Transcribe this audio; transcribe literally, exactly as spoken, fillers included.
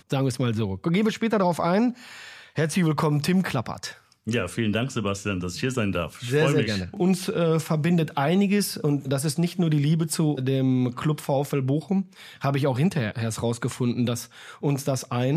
Sagen wir es mal so. Gehen wir später darauf ein. Herzlich willkommen, Tim Klappert. Ja, vielen Dank, Sebastian, dass ich hier sein darf. Ich sehr, sehr mich. gerne. Uns äh, verbindet einiges und das ist nicht nur die Liebe zu dem Club VfL Bochum. Habe ich auch hinterher erst rausgefunden, dass uns das ein